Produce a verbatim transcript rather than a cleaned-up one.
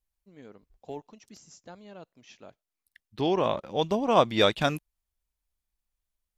bilmiyorum. Korkunç bir sistem yaratmışlar. Doğru, a- o doğru abi ya. Kendi